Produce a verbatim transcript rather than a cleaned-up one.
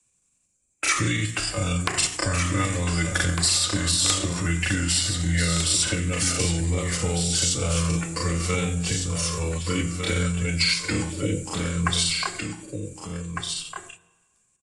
Treatment primarily consists of reducing eosinophil levels and preventing further damage to organs.